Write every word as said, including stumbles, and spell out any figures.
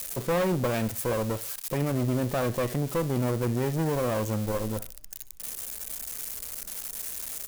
E poi Brentford, prima di diventare tecnico dei norvegesi del Rosenborg.